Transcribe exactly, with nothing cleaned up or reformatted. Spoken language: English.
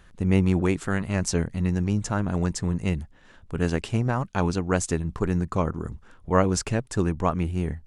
They made me wait for an answer, and in the meantime I went to an inn. But as I came out, I was arrested and put in the guard room, where I was kept till they brought me here.